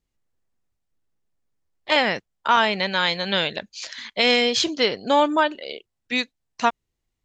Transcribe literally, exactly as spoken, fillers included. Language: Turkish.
Evet, aynen aynen öyle. Ee, şimdi normal e, büyük